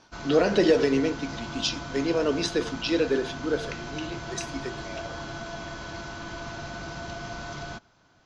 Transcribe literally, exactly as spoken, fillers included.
Durante gli avvenimenti critici venivano viste fuggire delle figure femminili vestite di nero.